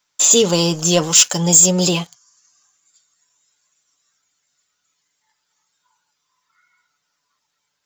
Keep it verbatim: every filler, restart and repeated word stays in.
Красивая девушка на земле.